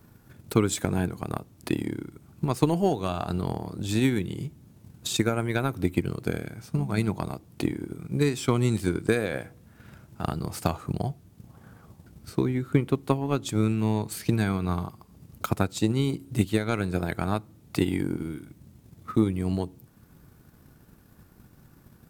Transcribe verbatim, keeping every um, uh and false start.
取るしかないのかなっていう、まあその方があの自由にしがらみがなくできるので、その方がいいのかなっていう。で少人数であのスタッフもそういう風に取った方が自分の好きなような形に出来上がるんじゃないかなっていう風に思って